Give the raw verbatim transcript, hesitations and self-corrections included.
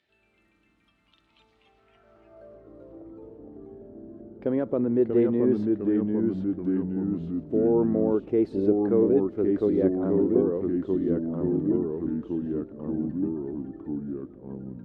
Coming up on the midday news, the midday news, midday news, four more cases of COVID for the Kodiak Island Borough.